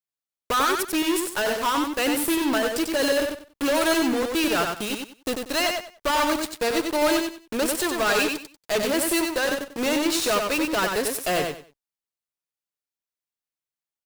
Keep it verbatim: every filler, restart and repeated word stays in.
पांच piece Arham fancy multi colour floral मोती राखी त्रे pouch Fevicol mister white adhesive कर मेरे शॉपिंग कार्टस ऐड